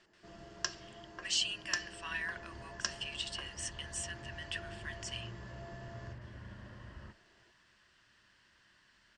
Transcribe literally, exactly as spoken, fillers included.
Machine gun fire awoke the fugitives and sent them into a frenzy.